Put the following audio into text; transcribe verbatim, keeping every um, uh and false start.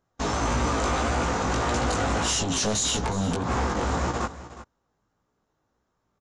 Сейчас, секунду.